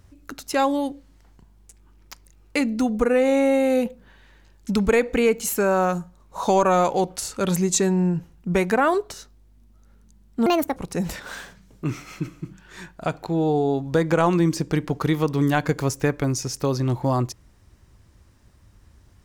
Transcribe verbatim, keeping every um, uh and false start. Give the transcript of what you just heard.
като цяло е добре добре приети са хора от различен бекграунд, но не на сто процента. Ако бекграунда им се припокрива до някаква степен с този на холандци.